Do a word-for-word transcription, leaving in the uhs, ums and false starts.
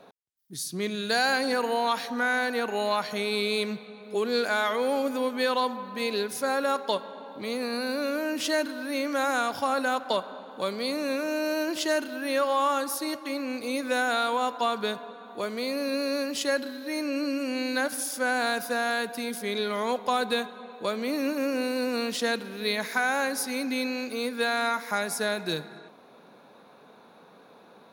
بسم الله الرحمن الرحيم قل أعوذ برب الفلق من شر ما خلق ومن شر غاسق إذا وقب ومن شر النفاثات في العقد ومن شر حاسد إذا حسد